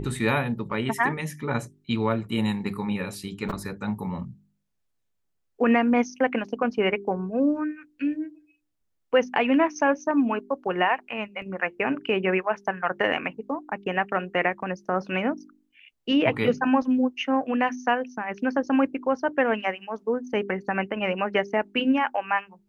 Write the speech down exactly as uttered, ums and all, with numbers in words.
tu ciudad, en tu país, ¿qué Ajá. mezclas igual tienen de comida así que no sea tan común? Una mezcla que no se considere común. mm, Pues hay una salsa muy popular en, en mi región, que yo vivo hasta el norte de México, aquí en la frontera con Estados Unidos. Y Ok, aquí usamos mucho una salsa. Es una salsa muy picosa, pero añadimos dulce y precisamente añadimos ya sea piña o mango.